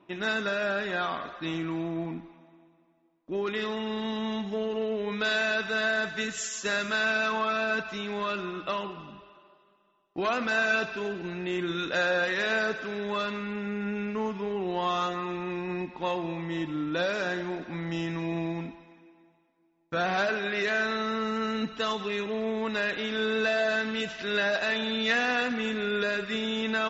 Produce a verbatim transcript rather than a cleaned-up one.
لا يعقلون قل انظروا ماذا في السماوات والأرض وما تغني الآيات والنذر عن قوم لا يؤمنون فهل ينتظرون إلا مثل أيام الذين